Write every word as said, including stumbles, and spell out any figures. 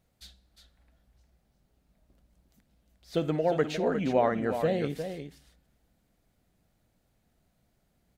So the more so mature the more you are in your faith, faith